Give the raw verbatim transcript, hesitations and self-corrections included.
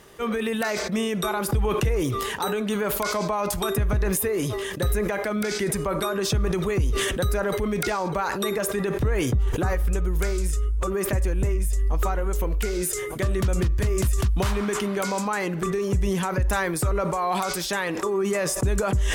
Don't really like me, but I'm still okay. I don't give a fuck about whatever them say. They think I can make it, but God will show me the way. They try to put me down, but niggas still they pray. Life never raise, always like your lace. I'm far away from case, girl leave me pace. Money making on my mind, we don't even have a time. It's all about how to shine, oh yes, nigga.